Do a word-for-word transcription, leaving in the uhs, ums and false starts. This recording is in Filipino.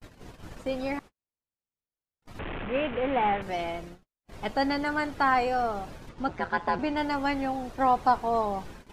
Senior grade eleven. Eto na naman tayo. Magkakatabi na naman yung tropa ko.